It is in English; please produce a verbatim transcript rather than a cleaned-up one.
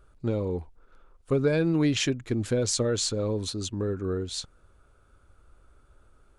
No, for then we should confess ourselves as murderers.